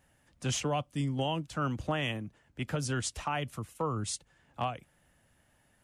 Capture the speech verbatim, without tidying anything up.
disrupt the long-term plan because they're tied for first. Uh,